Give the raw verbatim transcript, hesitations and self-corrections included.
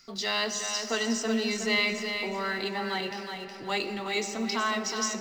Just put in some music or even like white noise sometimes just to